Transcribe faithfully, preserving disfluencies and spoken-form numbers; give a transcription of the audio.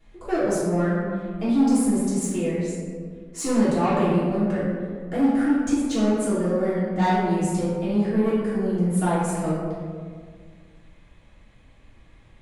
Clint was warm, and he dismissed his fears. Soon the doll baby whimpered, but he creaked his joints a little, and that amused it, and he heard it cooing inside his coat.